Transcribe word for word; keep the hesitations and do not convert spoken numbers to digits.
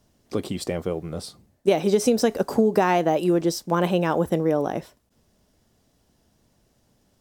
Lakeith Stanfield in this. Yeah, he just seems like a cool guy that you would just want to hang out with in real life.